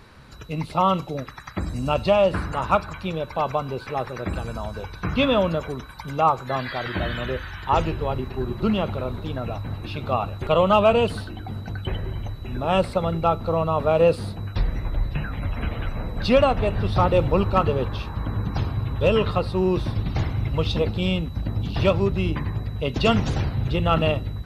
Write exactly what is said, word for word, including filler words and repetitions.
इंसान को नाजायज़ ना हक किमें पाबंद सलासत रखा वेंदा होंदे किमें उन को लॉकडाउन कर दिता वेंदे। अज तुहाडी पूरी दुनिया करंटीना का शिकार है। कोरोना वायरस मैं समझदा कोरोना वायरस जिहड़ा कि तुसाडे मुल्कां दे विच बिलखसूस मुशरकीन यहूदी एजेंट जिन्हां ने